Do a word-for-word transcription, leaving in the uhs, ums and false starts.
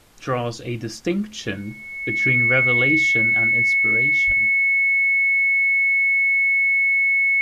draws a distinction between revelation and inspiration.